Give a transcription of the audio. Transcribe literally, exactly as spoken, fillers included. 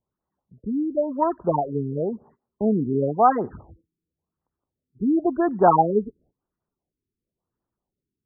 Do they work that way in real life? Do the good guys